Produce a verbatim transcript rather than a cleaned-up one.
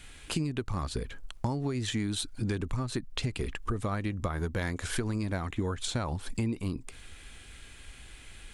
Key Deposit. Always use the deposit ticket provided by the bank, filling it out yourself in ink.